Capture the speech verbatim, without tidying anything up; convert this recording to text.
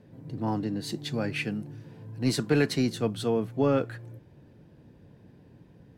demanding the situation, and his ability to absorb work